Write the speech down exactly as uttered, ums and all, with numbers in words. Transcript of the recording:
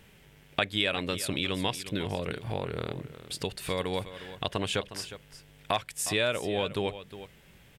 ageranden som Elon Musk nu har, har stått för då, att han har köpt aktier och då